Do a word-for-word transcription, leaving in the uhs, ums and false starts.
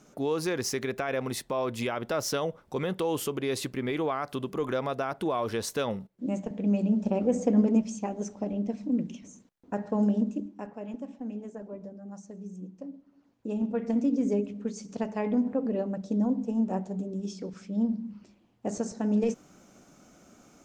Kozer, secretária municipal de habitação, comentou sobre este primeiro ato do programa da atual gestão. Nesta primeira entrega serão beneficiadas quarenta famílias. Atualmente, há quarenta famílias aguardando a nossa visita. E é importante dizer que, por se tratar de um programa que não tem data de início ou fim, essas famílias